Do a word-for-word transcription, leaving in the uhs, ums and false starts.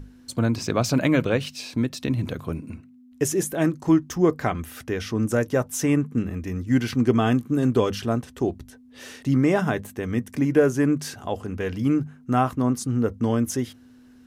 Korrespondent Sebastian Engelbrecht mit den Hintergründen. Es ist ein Kulturkampf, der schon seit Jahrzehnten in den jüdischen Gemeinden in Deutschland tobt. Die Mehrheit der Mitglieder sind, auch in Berlin, nach neunzehnhundertneunzig